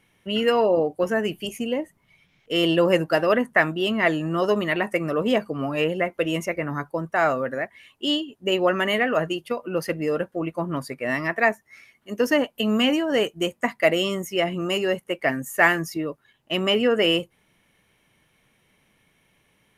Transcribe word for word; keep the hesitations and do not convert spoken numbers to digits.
tenido cosas difíciles, eh, los educadores también al no dominar las tecnologías, como es la experiencia que nos has contado, ¿verdad? Y de igual manera, lo has dicho, los servidores públicos no se quedan atrás. Entonces, en medio de, de estas carencias, en medio de este cansancio, en medio de